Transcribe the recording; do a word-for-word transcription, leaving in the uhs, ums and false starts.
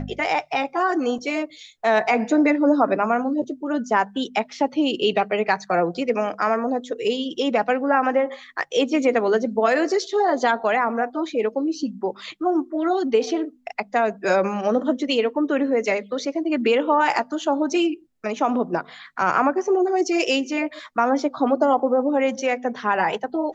এটা একা নিজে একজন বের হলে হবে না, আমার মনে হচ্ছে পুরো জাতি একসাথে এই ব্যাপারে কাজ করা উচিত। এবং আমার মনে হচ্ছে এই এই ব্যাপারগুলো আমাদের, এই যে যেটা বললো যে বয়োজ্যেষ্ঠরা যা করে আমরা তো সেরকমই শিখবো, এবং পুরো দেশের একটা মনোভাব যদি এরকম তৈরি হয়ে যায় তো সেখান থেকে বের হওয়া এত সহজেই মানে সম্ভব না। আহ আমার কাছে মনে হয় যে এই যে বাংলাদেশের ক্ষমতার অপব্যবহারের যে একটা ধারা, এটা তো